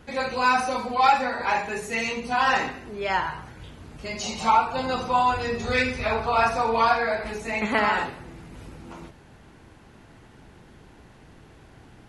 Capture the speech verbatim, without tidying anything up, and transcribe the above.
a glass of water at the same time. Yeah. Can she talk on the phone and drink a glass of water at the same time?